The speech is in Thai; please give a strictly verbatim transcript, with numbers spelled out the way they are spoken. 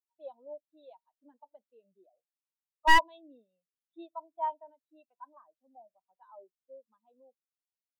เตียงลูกพี่อะค่ะที่มันต้องเป็นเตียงเดี่ยวก็ไม่มีพี่ต้องแจ้งเจ้าหน้าที่ไปตั้งหลายชั่วโมงกว่าเขาจะเอาฟูกมาให้ลูก